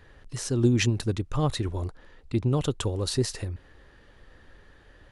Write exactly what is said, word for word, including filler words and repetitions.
This allusion to the departed one did not at all assist him.